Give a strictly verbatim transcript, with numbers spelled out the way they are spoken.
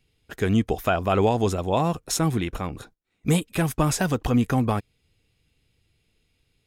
reconnu pour faire valoir vos avoirs sans vous les prendre. Mais quand vous pensez à votre premier compte bancaire,